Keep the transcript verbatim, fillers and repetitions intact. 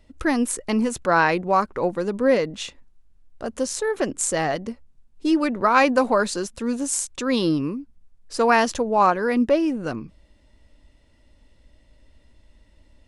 The prince and his bride walked over the bridge, but the servant said he would ride the horses through the stream so as to water and bathe them.